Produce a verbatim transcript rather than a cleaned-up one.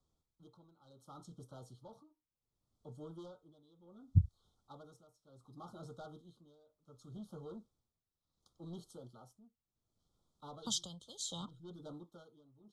wir kommen alle zwanzig bis dreißig Wochen, obwohl wir in der Nähe wohnen. Aber das lässt sich alles gut machen. Also da würde ich mir dazu Hilfe holen, um mich zu entlasten. Aber Verständlich, ich, ja. Ich würde der Mutter ihren Wunsch